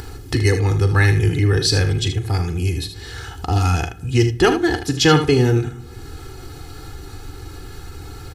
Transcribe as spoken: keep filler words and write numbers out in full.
to get one of the brand new Hero sevens you can find them used. Uh, you don't have to jump in